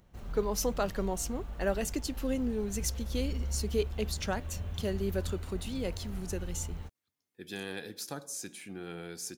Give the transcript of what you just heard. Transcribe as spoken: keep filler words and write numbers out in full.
Commençons par le commencement. Alors, est-ce que tu pourrais nous expliquer ce qu'est Abstract? Quel est votre produit et à qui vous vous adressez? Eh bien, Abstract, c'est une, c'est